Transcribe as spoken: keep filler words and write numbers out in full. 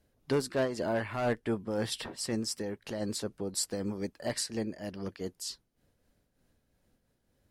Those guys are hard to bust since their clan supports them with excellent advocates.